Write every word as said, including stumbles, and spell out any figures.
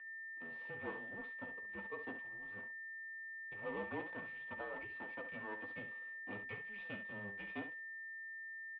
c'est vers l'ouest, vers Passy-Toulouse. Et on va mettre justement Henri sur le champignon, parce que euh, depuis cette euh, défaite,